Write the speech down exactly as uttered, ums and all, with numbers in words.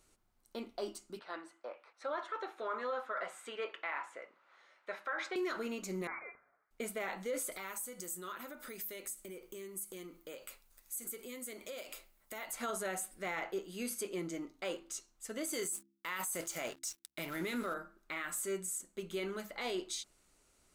and eight becomes ick. So let's write the formula for acetic acid. The first thing that we need to know is that this acid does not have a prefix and it ends in ick. Since it ends in ick, that tells us that it used to end in ate. So this is acetate. And remember, acids begin with H